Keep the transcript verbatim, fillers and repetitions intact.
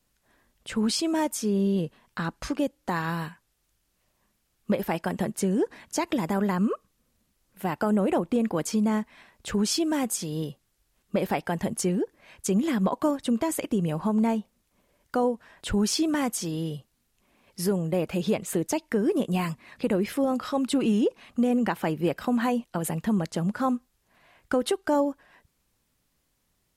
조심하지, 아프겠다. Mẹ phải cẩn thận chứ, chắc là đau lắm. Và câu nối đầu tiên của China, 조심하지, mẹ phải cẩn thận chứ, chính là mẫu câu chúng ta sẽ tìm hiểu hôm nay. Câu 조심하지 dùng để thể hiện sự trách cứ nhẹ nhàng khi đối phương không chú ý nên gặp phải việc không hay ở dạng thâm một trống không. Cấu trúc câu